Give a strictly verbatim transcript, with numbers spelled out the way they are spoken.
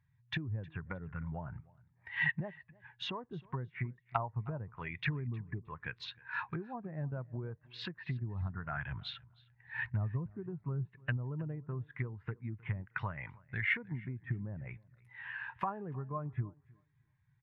Two heads are better than one. Next, sort the spreadsheet alphabetically to remove duplicates. We want to end up with sixty to one hundred items. Now go through this list and eliminate those skills that you can't claim. There shouldn't be too many. Finally, we're going to